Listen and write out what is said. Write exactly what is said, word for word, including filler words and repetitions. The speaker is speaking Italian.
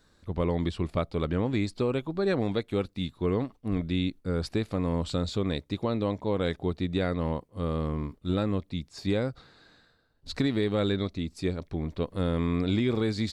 Palombi sul Fatto l'abbiamo visto. Recuperiamo un vecchio articolo di eh, Stefano Sansonetti, quando ancora il quotidiano eh, La Notizia scriveva le notizie, appunto. Um, l'irresistibile